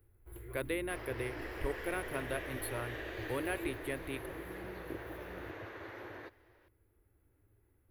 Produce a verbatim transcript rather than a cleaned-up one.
ਕਦੇ ਨਾ ਕਦੇ ਠੋਕਰਾਂ ਖਾਂਦਾ ਇਨਸਾਨ ਉਹਨਾਂ ਟੀਚਿਆਂ ਤੀਕ